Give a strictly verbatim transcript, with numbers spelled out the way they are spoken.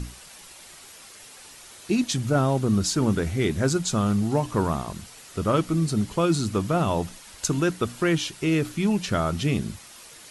Each valve in the cylinder head has its own rocker arm that opens and closes the valve to let the fresh air fuel charge in.